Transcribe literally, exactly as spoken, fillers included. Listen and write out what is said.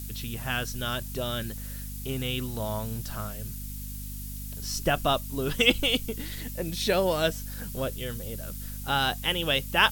which he has not done in a long time. Step up, Louis, and show us what you're made of. Uh, anyway, that